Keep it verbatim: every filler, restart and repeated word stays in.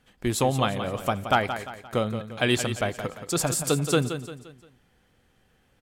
比如说买了范戴克跟艾利森贝克，这才是真正